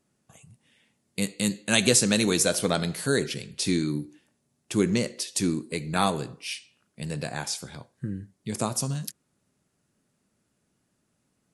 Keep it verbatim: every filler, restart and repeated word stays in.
And, and, and I guess in many ways, that's what I'm encouraging, to, to admit, to acknowledge, and then to ask for help. Hmm. Your thoughts on that?